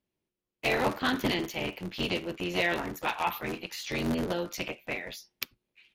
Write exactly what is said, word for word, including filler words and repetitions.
Aero Continente competed with these airlines by offering extremely low ticket fares.